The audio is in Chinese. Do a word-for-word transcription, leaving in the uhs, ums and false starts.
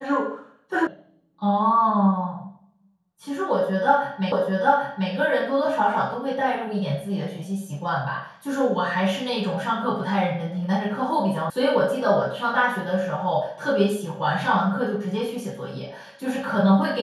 但是哦，其实我觉得每我觉得每个人多多少少都会带入一点自己的学习习惯吧。就是我还是那种上课不太认真听，但是课后比较，所以我记得我上大学的时候特别喜欢上完课就直接去写作业，就是可能会给